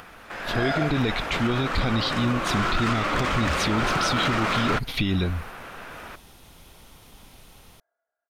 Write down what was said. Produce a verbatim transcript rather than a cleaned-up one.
Folgende Lektüre kann ich Ihnen zum Thema Kognitionspsychologie empfehlen.